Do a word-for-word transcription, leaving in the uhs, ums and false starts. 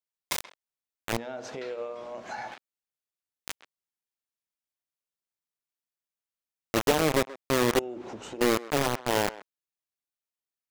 안녕하세요. 국수를